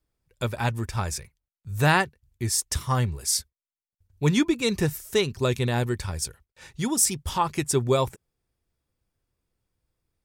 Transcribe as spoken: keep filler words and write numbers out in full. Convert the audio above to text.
of advertising. That is timeless. When you begin to think like an advertiser, you will see pockets of wealth